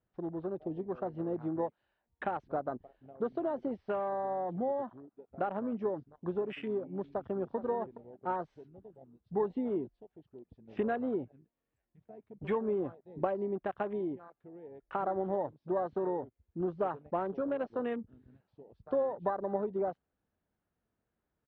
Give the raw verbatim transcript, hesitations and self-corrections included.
فوتبالبازان تاجیک باشد از جنایت جیم را کسب کردند. دوستان عزیز، ما در همین جا گزارش مستقیم خود را از بازی فینالی جام بین منطقوی قهرمان‌ها دو هزار و نوزده به انجام می‌رسانیم. تا برنامه‌های دیگر